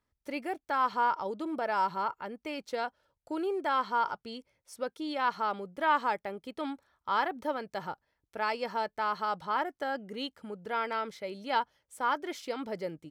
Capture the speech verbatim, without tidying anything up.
त्रिगर्ताः, औदुम्बराः, अन्ते च कुनिन्दाः अपि स्वकीयाः मुद्राः टङ्कितुम् आरब्धवन्तः, प्रायः ताः भारत ग्रीक् मुद्राणां शैल्या सादृश्यं भजन्ति।